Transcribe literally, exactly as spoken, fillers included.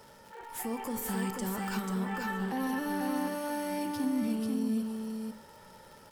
Vocalfight dot com.